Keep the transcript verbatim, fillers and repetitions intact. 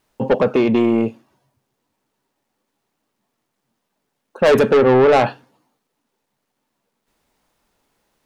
ปกติดีใครจะไปรู้ล่ะ